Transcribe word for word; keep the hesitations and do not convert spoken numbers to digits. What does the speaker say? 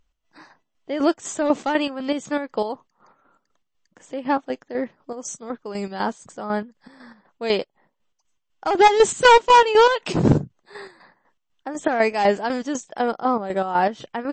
They look so funny when they snorkel. Because they have, like, their little snorkeling masks on. Wait. Oh, that is so funny, look! I'm sorry, guys. I'm just, I'm, oh my gosh. I'm